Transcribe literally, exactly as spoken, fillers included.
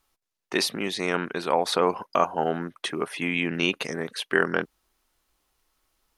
This museum is also a home to a few unique and experimental